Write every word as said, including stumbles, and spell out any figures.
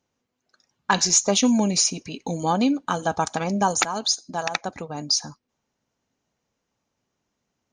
Existeix un municipi homònim al departament dels Alps de l'Alta Provença.